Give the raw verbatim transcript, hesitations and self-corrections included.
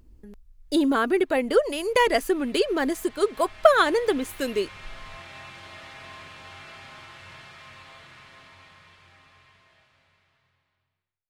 ఈ మామిడి పండు నిండా రసముండి మనసుకు గొప్ప ఆనందమిస్తుంది.